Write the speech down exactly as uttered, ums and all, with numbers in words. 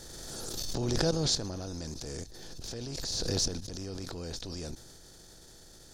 Publicado semanalmente, Felix es el periódico estudiantil